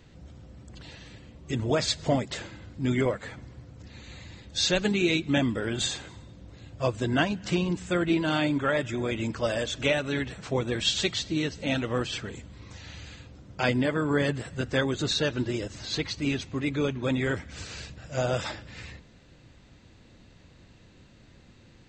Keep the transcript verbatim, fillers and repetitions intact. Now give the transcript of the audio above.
In West Point, New York, seventy-eight members of the nineteen thirty-nine graduating class gathered for their sixtieth anniversary. I never read that there was a seventieth. sixty is pretty good when you're uh,